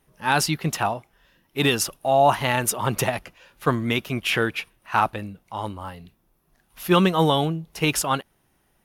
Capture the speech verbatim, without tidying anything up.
As you can tell, it is all hands on deck for making church happen online. Filming alone takes on